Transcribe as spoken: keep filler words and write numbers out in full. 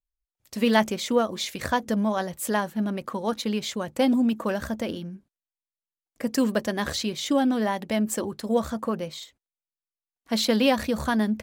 טבילת ישוע ושפיכת דמו על הצלב הם המקורות של ישועתנו מכל החטאים. כתוב בתנ"ך שישוע נולד באמצעות רוח הקודש. השליח יוחנן